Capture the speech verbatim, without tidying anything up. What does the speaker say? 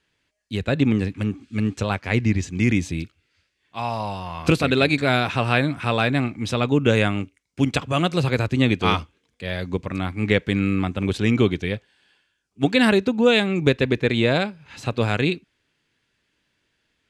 ya tadi men- men- mencelakai diri sendiri sih. Oh. Terus okay. ada lagi ke hal-hal hal lain yang misalnya gue udah yang puncak banget lah sakit hatinya gitu. Ah. Kayak gue pernah nge-gapin mantan gue selingkuh gitu ya. Mungkin hari itu gue yang bete-bete ria satu hari.